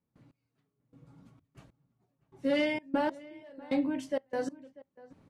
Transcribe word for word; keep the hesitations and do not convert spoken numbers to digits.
There must be a language that doesn't